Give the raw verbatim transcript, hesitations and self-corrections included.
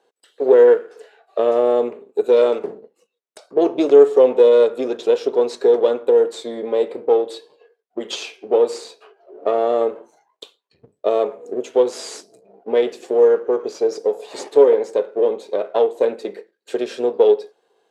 where um, the boat builder from the village Leszogonske went there to make a boat which was uh, uh, which was made for purposes of historians that want an authentic traditional boat.